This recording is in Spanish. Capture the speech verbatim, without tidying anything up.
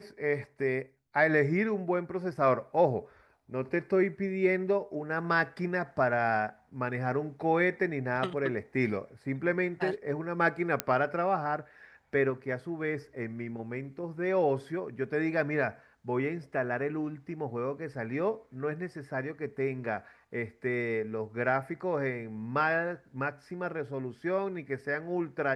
este, a elegir un buen procesador. Ojo, no te estoy pidiendo una máquina para manejar un cohete ni nada por el estilo. Simplemente es una máquina para trabajar, pero que a su vez en mis momentos de ocio yo te diga, mira, voy a instalar el último juego que salió. No es necesario que tenga este, los gráficos en ma- máxima resolución ni que sean ultra